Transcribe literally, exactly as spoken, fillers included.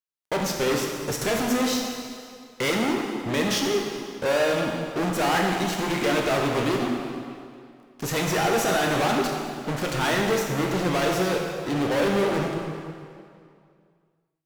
Open Space. Es treffen sich N Menschen ähm, und sagen, ich würde gerne darüber reden. Das hängen sie alles an eine Wand und verteilen das möglicherweise in Räume und